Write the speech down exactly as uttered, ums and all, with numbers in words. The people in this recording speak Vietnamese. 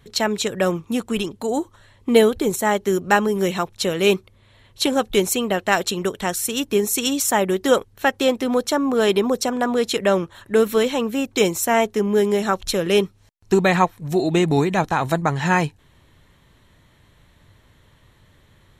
một trăm triệu đồng như quy định cũ nếu tuyển sai từ ba mươi người học trở lên. Trường hợp tuyển sinh đào tạo trình độ thạc sĩ, tiến sĩ sai đối tượng, phạt tiền từ một trăm mười đến một trăm năm mươi triệu đồng đối với hành vi tuyển sai từ mười người học trở lên. Từ bài học vụ bê bối đào tạo văn bằng hai,